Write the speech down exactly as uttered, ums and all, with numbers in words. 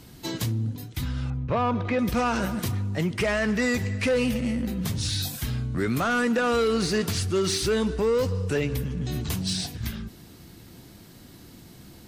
Pumpkin pie and candy canes remind us it's the simple things